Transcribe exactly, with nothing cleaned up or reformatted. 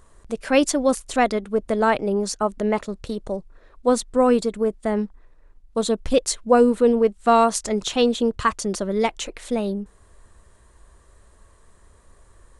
The crater was threaded with the lightnings of the Metal People, was broidered with them, was a pit woven with vast and changing patterns of electric flame.